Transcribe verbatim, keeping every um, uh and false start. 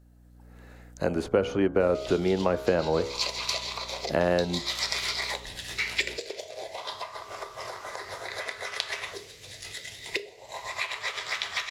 and especially about uh, me and my family. And